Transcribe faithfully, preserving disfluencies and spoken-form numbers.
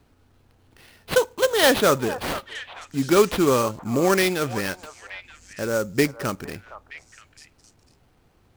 So let me ask y'all this. You go to a morning event at a big company.